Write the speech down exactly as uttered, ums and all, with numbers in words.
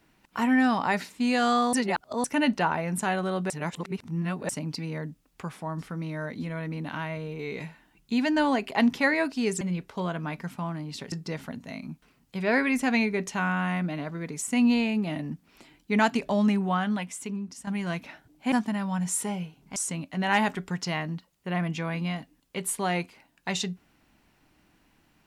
I don't know. I feel it's kind of die inside a little bit. No sing to me or perform for me, or you know what I mean? I, even though like, and karaoke is, and you pull out a microphone and you start, it's a different thing. If everybody's having a good time and everybody's singing and you're not the only one like singing to somebody like, hey, something I want to say, I sing, and then I have to pretend that I'm enjoying it. It's like, I should